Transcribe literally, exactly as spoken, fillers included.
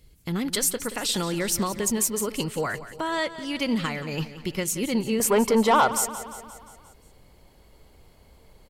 And I'm just the professional your small business was looking for. But you didn't hire me because you didn't use LinkedIn Jobs.